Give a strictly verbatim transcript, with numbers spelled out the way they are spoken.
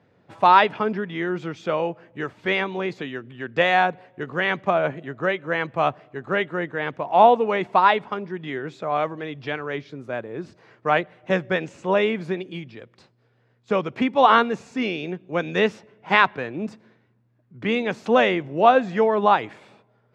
five hundred years or so, your family, so your, your dad, your grandpa, your great-grandpa, your great-great-grandpa, all the way five hundred years, so however many generations that is, right, have been slaves in Egypt. So the people on the scene when this happened, being a slave was your life.